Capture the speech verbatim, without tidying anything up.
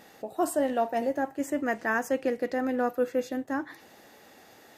बहुत सारे लॉ, पहले तो आपके सिर्फ मद्रास और कलकत्ता में लॉ प्रोफेशन था,